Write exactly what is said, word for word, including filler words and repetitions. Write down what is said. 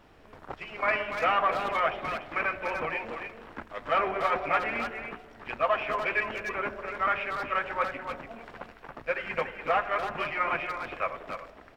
Tí mají závazky váš jménem tohoto lidu a kladou ve vás naději, že za vašeho vedení bude republika naše pokračovat díky, který do základu složila naše ústava.